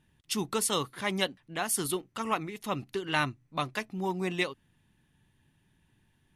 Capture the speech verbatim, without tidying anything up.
Chủ cơ sở khai nhận đã sử dụng các loại mỹ phẩm tự làm bằng cách mua nguyên liệu